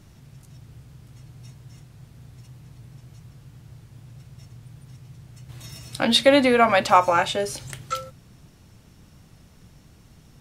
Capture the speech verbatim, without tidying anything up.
I'm just going to do it on my top lashes.